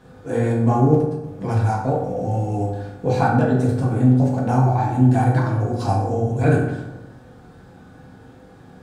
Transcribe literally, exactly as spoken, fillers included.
baabuur la raaco oo waxaa dhici jirta in qofka dhaawaca in gaari gacan lagu qaado oo galan